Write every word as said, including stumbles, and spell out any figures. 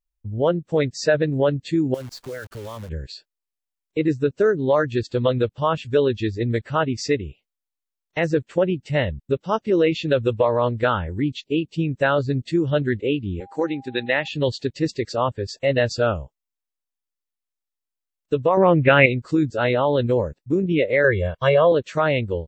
one point seven one two one square kilometers. It is the third largest among the posh villages in Makati City. As of twenty ten, the population of the barangay reached eighteen thousand two hundred eighty according to the National Statistics Office N S O. The barangay includes Ayala North, Buendia area, Ayala Triangle,